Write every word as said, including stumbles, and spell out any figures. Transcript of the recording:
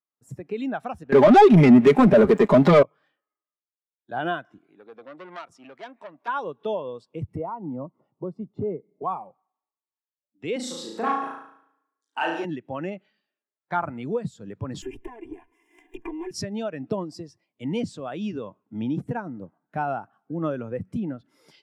qué linda frase. Pero cuando alguien te cuenta lo que te contó la Nati, y lo que te contó el Marci, y lo que han contado todos este año, vos decís, che, wow, de eso se trata. Alguien le pone carne y hueso, le pone su historia. Y como el Señor entonces en eso ha ido ministrando cada uno de los destinos.